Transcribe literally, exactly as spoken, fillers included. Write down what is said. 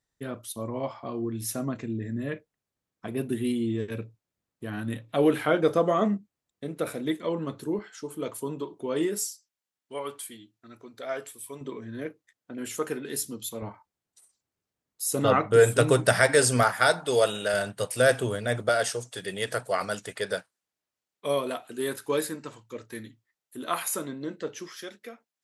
فيها بصراحة، والسمك اللي هناك حاجات غير. يعني أول حاجة طبعا، أنت خليك أول ما تروح شوف لك فندق كويس واقعد فيه. أنا كنت قاعد في فندق هناك، أنا مش فاكر الاسم بصراحة، بس أنا طب قعدت في انت فندق. كنت حاجز مع حد ولا انت طلعت وهناك بقى شفت دنيتك وعملت كده؟ آه لا، ديت كويس أنت فكرتني. الأحسن إن أنت تشوف شركة